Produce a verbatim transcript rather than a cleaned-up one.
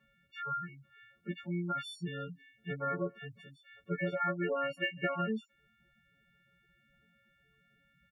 time between my sin and my repentance, because I realize that God is